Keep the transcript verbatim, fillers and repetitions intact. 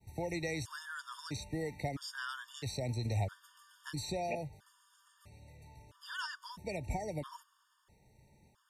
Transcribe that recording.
Forty days later, the Holy Spirit comes down and he ascends into heaven. And so, you and I have both been a part of a